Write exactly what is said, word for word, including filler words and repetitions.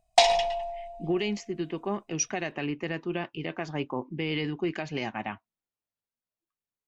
Gure institutuko euskara eta literatura irakasgaiko B ereduko ikaslea gara.